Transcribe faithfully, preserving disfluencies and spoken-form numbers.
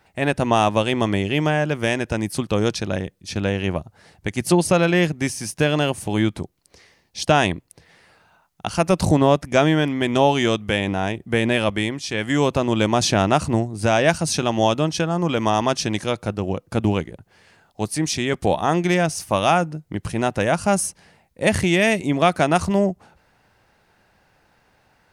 אין את המעברים המהירים האלה, ואין את הניצול טעויות של, ה... של היריבה. בקיצור סלליך, this is Turner for you too. שתיים, אחת התכונות, גם אם הן מינוריות בעיניי, בעיני רבים, שהביאו אותנו למה שאנחנו, זה היחס של המועדון שלנו למעמד שנקרא כדור... כדורגל. רוצים שיהיה פה אנגליה, ספרד, מבחינת היחס, איך יהיה אם רק אנחנו